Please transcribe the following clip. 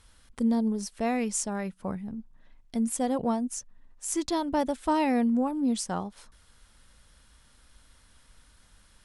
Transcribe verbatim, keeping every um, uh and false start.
The nun was very sorry for him, and said at once, "Sit down by the fire and warm yourself."